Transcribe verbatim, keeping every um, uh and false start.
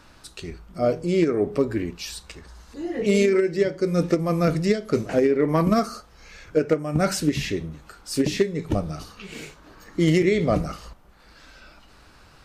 а иеро по-гречески. Иеродиакон – это монах-диакон, а иеромонах – это монах-священник. Священник-монах. Иерей-монах.